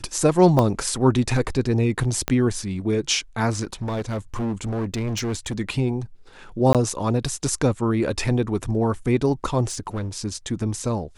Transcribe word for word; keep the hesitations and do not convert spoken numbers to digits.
Several monks were detected in a conspiracy which, as it might have proved more dangerous to the king, was on its discovery attended with more fatal consequences to themselves.